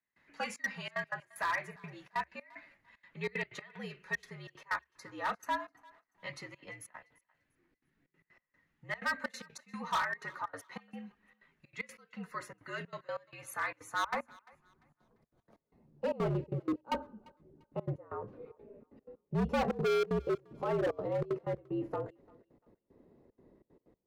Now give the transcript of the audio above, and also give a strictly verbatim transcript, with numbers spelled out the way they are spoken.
Place your hand on the sides of your kneecap here, and you're going to gently push the kneecap to the outside and to the inside. Never pushing too hard to cause pain. You're just looking for some good mobility side to side. And you can move up and down. Kneecap mobility is vital in any kind of knee function.